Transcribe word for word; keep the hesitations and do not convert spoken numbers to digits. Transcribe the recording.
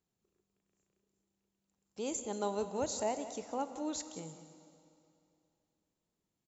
песня новый год шарики хлопушки